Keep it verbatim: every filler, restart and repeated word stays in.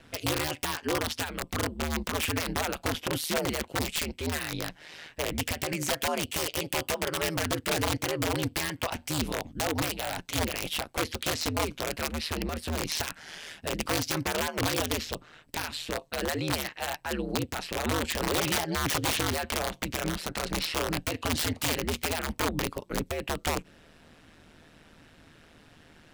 In realtà loro stanno pro- procedendo alla costruzione di alcune centinaia eh, di catalizzatori che entro ottobre-novembre addirittura diventerebbero un impianto attivo da un megawatt in Grecia. Questo chi ha seguito le trasmissioni di Maurizio Melli sa eh, di cosa stiamo parlando, ma io adesso passo eh, la linea eh, a lui, passo la voce a lui e vi annuncio che sono gli altri ospiti della nostra trasmissione per consentire di spiegare a un pubblico, ripeto,